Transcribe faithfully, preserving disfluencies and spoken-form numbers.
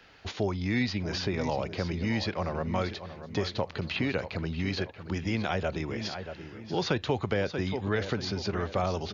For using the C L I, can we use it on a remote desktop computer? Can we use it within A W S? We'll also talk about the references that are available